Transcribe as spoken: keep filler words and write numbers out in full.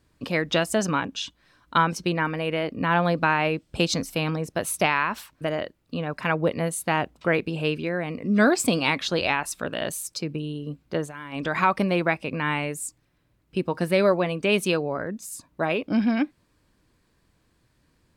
care just as much um, to be nominated, not only by patients' families, but staff that, it, you know, kind of witnessed that great behavior. And nursing actually asked for this to be designed, or how can they recognize people? Because they were winning Daisy Awards, right? Mm-hmm.